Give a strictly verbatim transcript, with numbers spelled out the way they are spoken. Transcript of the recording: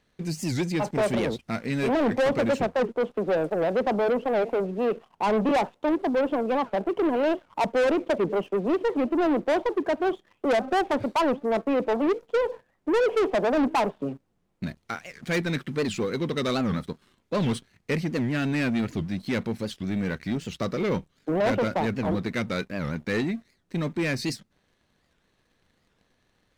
Τη ζωή για τις προσφυγές. Είναι λοιπόν και αυτό που σπουδαίο. Δηλαδή θα μπορούσε να έχει βγει αντί αυτού, θα μπορούσε να βγει ένα χαρτί και να λέει απορρίπτεται η προσφυγή σας γιατί είναι ανυπόστατη, καθώς η απόφαση πάνω στην οποία υποβλήθηκε δεν υφίσταται, δεν υπάρχει. Ναι, θα ήταν εκ του περισσό. Εγώ το καταλαβαίνω αυτό. Όμως έρχεται μια νέα διορθωτική απόφαση του Δήμου Ηρακλείου, σωστά τα λέω, ναι, για, τα, για τα δημοτικά τα, ε, τέλη, την οποία εσείς